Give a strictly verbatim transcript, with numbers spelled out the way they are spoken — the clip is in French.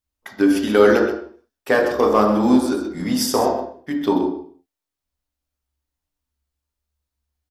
de Filol, quatre-vingt-douze, huit cents, Puteaux.